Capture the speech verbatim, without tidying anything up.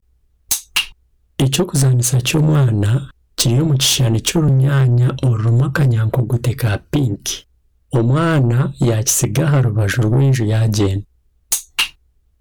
Eky'okuzanisa ky'omwana kiri omu kishushani ky'orunyanya orurimu akanyankogute ka pinki. Omwana yakisiga aha rubaju rw'enju yagyenda.